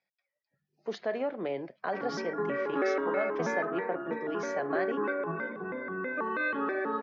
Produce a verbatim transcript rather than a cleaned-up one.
Posteriorment, altres científics ho van fer servir per produir samari.